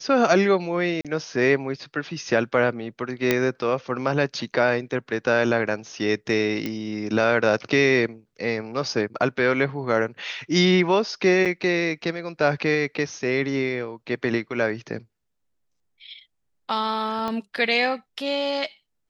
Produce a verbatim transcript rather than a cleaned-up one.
Eso es algo muy, no sé, muy superficial para mí, porque de todas formas la chica interpreta a la Gran Siete y la verdad que, eh, no sé, al peor le juzgaron. ¿Y vos qué, qué, qué me contabas? ¿Qué, qué serie o qué película viste? Am, creo que